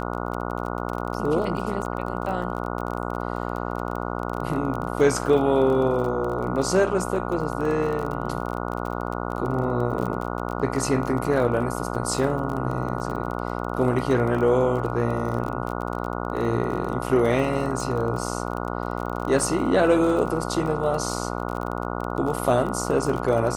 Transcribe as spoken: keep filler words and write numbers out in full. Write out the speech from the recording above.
¿Sí? ¿Y qué les preguntaban? Pues como, no sé, el resto de cosas de, como, de que sienten que hablan estas canciones, eh, cómo eligieron el orden, eh, influencias, y así. Ya luego otros chinos más como fans se acercaban a